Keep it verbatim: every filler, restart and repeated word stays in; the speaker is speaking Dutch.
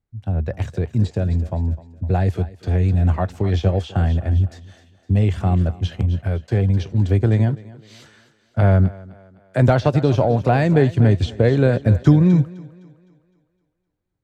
uh, de echte instelling van blijven trainen en hard voor jezelf zijn en niet meegaan met misschien uh, trainingsontwikkelingen. Um, en daar zat hij dus al een klein beetje mee te spelen. En toen